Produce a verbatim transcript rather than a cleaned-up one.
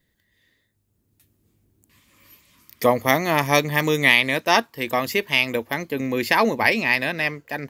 Còn khoảng hơn hai mươi ngày nữa Tết thì còn ship hàng được khoảng chừng mười sáu mười bảy ngày nữa anh em tranh